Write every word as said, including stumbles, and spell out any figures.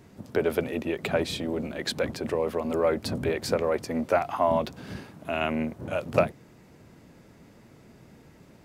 bit of an idiot case. You wouldn't expect a driver on the road to be accelerating that hard um, at that